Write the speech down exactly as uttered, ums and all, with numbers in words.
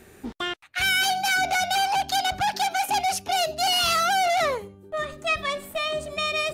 Ai, não, dona Arlequina, por que você nos prendeu? Porque vocês merecem